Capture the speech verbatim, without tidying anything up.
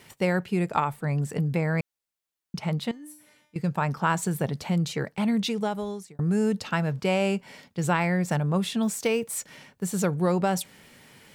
therapeutic offerings in varying intentions. You can find classes that attend to your energy levels, your mood, time of day, desires, and emotional states. This is a robust